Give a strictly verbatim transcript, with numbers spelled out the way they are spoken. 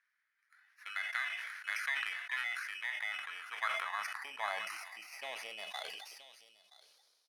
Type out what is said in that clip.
Ce matin, l'Assemblée a commencé d'entendre les orateurs inscrits dans la discussion générale.